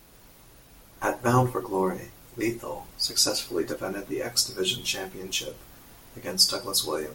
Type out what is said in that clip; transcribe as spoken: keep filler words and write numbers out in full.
At Bound for Glory, Lethal successfully defended the X Division Championship against Douglas Williams.